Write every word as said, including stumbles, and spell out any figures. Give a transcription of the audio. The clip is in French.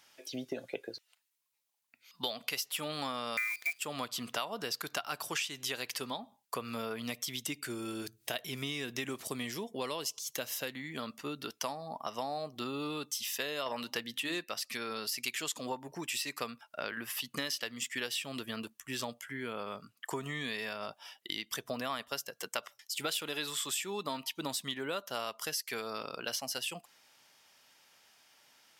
activité en quelque sorte. Bon, question, euh, question moi qui me taraude, est-ce que tu as accroché directement comme euh, une activité que tu as aimée dès le premier jour, ou alors est-ce qu'il t'a fallu un peu de temps avant de t'y faire, avant de t'habituer, parce que c'est quelque chose qu'on voit beaucoup, tu sais, comme euh, le fitness, la musculation devient de plus en plus euh, connu et, euh, et prépondérant, et presque, t'as, t'as, si tu vas sur les réseaux sociaux, dans, un petit peu dans ce milieu-là, tu as presque euh, la sensation